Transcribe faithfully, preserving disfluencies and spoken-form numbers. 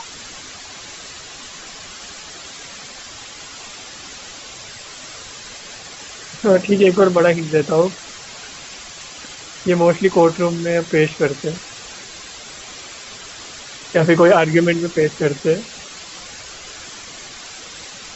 हाँ ठीक है, एक और बड़ा हिंट देता हूँ। ये मोस्टली कोर्ट रूम में पेश करते हैं या फिर कोई आर्ग्यूमेंट में पेश करते हैं।